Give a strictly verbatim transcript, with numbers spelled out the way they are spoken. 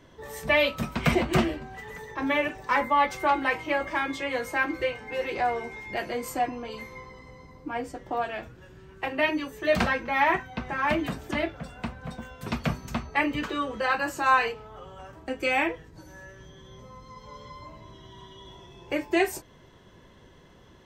Steak. America, I bought from like Hill Country or something video that they sent me, my supporter. And then you flip like that, guys, you flip. And you do the other side again. If this